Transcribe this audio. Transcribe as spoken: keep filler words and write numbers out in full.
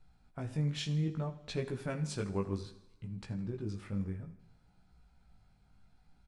I think she need not take offense at what was intended as a friendly help.